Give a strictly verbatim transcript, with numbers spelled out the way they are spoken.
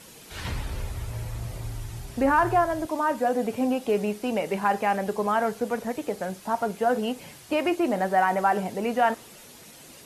बिहार के आनंद कुमार जल्द दिखेंगे केबीसी में। बिहार के आनंद कुमार और सुपर थर्टी के संस्थापक जल्द ही केबीसी में नजर आने वाले हैं। मिली जान